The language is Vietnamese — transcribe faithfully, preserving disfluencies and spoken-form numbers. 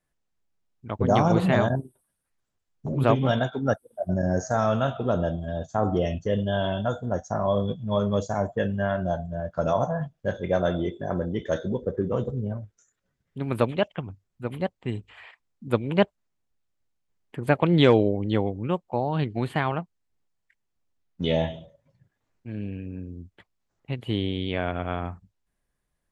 Nó Thì có nhiều đó ngôi đúng rồi, sao cũng giống. nhưng mà nó cũng là nền ờ, sao, nó cũng là nền ờ, sao vàng trên ờ, nó cũng là sao, ngôi ngôi sao trên ờ, nền ờ, cờ đỏ đó. Nên thì ra là Việt Nam mình với cờ Trung Quốc là tương đối giống nhau. Nhưng mà giống nhất cơ mà, giống nhất thì giống nhất. Thực ra có nhiều nhiều nước có hình ngôi sao lắm. Dạ. Ừm, thế thì ờ,